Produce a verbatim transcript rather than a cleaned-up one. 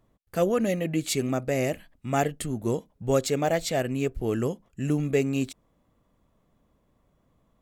Kawuono en odiechieng' maber mar tugo, boche marachar nie polo, lum be ng'ich.